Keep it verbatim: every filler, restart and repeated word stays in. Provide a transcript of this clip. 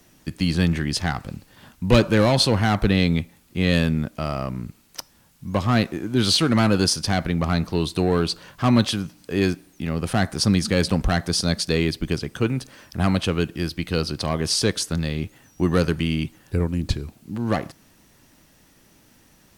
that these injuries happen. But they're also happening in um, behind. There's a certain amount of this that's happening behind closed doors. How much of is you know the fact that some of these guys don't practice the next day is because they couldn't, and how much of it is because it's August sixth and they would rather be. They don't need to. Right.